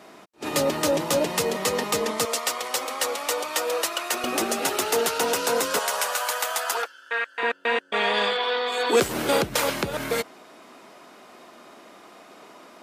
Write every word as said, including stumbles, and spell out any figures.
With